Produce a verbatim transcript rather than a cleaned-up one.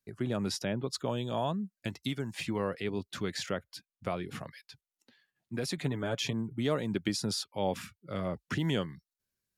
really understand what's going on, and even fewer are able to extract value from it. And as you can imagine, we are in the business of uh, premium